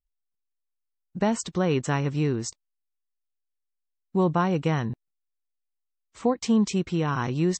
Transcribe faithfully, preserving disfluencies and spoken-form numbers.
Best blades I have used. Will buy again. fourteen T P I used